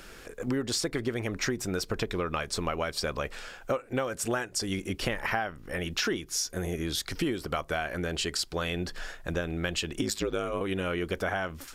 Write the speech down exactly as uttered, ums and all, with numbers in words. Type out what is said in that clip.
We were just sick of giving him treats in this particular night. So my wife said, like, oh, no, it's Lent, so you, you can't have any treats. And he was confused about that. And then she explained and then mentioned Easter, though, you know, you'll get to have